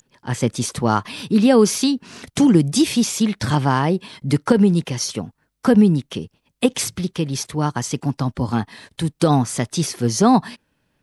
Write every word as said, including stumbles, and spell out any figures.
à cette histoire. Il y a aussi tout le difficile travail de communication, communiquer, expliquer l'histoire à ses contemporains, tout en satisfaisant